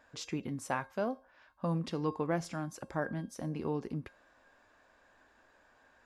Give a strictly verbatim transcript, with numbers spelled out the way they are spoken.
Street in Sackville, home to local restaurants, apartments, and the old Imp-